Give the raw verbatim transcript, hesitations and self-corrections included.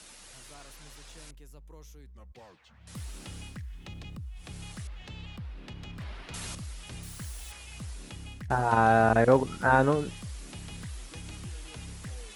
А зараз музиченки запрошують на парті. Ah, yo, ah, no,